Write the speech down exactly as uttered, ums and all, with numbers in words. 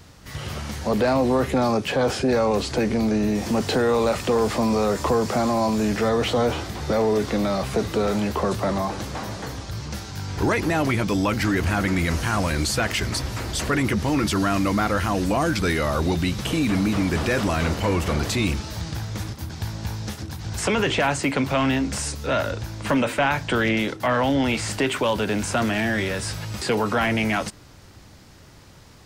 While Dan was working on the chassis, I was taking the material left over from the quarter panel on the driver's side. That way we can uh, fit the new quarter panel. Right now we have the luxury of having the Impala in sections. Spreading components around, no matter how large they are, will be key to meeting the deadline imposed on the team. Some of the chassis components uh, from the factory are only stitch welded in some areas, so we're grinding out